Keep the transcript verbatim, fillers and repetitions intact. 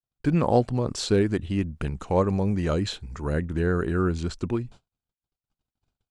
Didn't Altamont say that he had been caught among the ice and dragged there irresistibly?